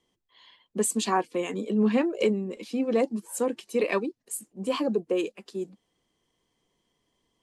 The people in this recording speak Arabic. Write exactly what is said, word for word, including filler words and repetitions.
بس مش عارفة يعني، المهم إن في ولاد بتتصور كتير أوي، بس دي حاجة بتضايق أكيد.